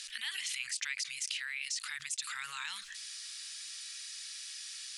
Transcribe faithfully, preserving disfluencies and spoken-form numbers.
Another thing strikes me as curious, cried Mister Carlyle.